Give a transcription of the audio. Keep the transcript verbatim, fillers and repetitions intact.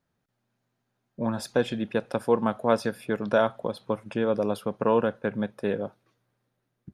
Una specie di piattaforma quasi a fior d'acqua sporgeva dalla sua prora e permetteva